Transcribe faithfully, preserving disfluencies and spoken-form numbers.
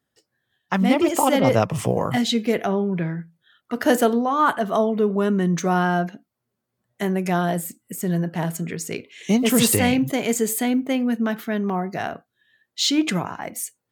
I've Maybe never thought about that before. As you get older, because a lot of older women drive and the guys sit in the passenger seat. Interesting. It's the same thing. It's the same thing with my friend Margot. She drives.